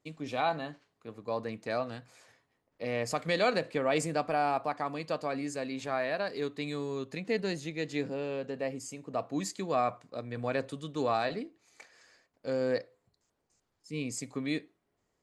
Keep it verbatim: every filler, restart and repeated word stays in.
cinco já, né? Igual da Intel, né? É, só que melhor, né? Porque o Ryzen dá pra placa-mãe, tu atualiza ali já era. Eu tenho trinta e dois gigas de RAM D D R cinco da Puskel, a, a memória é tudo Duale. Uh, sim, cinco mil.